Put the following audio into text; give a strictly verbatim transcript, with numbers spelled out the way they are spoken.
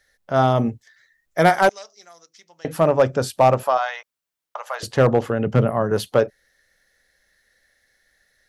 Um, and I, I love, you know, that people make fun of like the Spotify. Spotify is terrible for independent artists, but